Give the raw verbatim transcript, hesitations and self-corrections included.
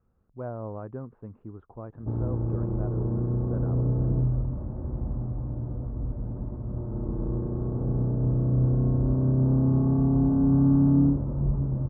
Well, I don't think he was quite himself during that illness, said Alice Minson.